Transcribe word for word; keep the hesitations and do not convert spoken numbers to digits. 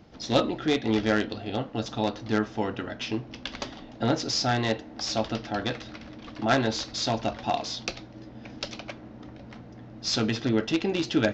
So let me create a new variable here. Let's call it therefore direction, and let's assign it self.target minus self.pos. So basically we're taking these two vectors